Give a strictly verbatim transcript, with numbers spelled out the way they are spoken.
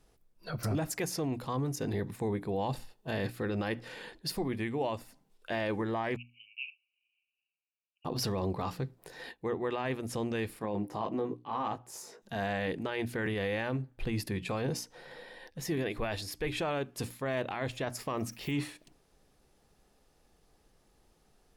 No problem. Let's get some comments in here before we go off uh, for the night. Just before we do go off, uh, we're live. That was the wrong graphic. We're we're live on Sunday from Tottenham at uh, nine thirty a.m. Please do join us. Let's see if we got any questions. Big shout out to Fred, Irish Jets fans, Keith.